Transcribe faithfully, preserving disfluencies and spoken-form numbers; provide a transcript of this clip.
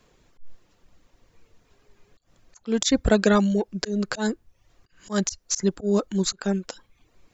включи программу днк мать слепого музыканта